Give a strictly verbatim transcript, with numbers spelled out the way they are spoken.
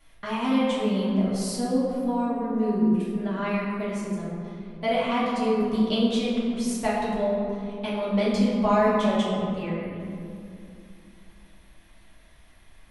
I had a dream that was so far removed from the higher criticism that it had to do with the ancient, respectable, and lamented bar judgment theory.